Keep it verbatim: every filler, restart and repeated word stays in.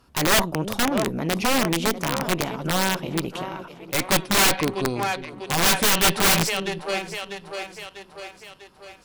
Alors Gontran, le manager, lui jette un regard noir et lui déclare « Écoute-moi, Coco, on va faire de toi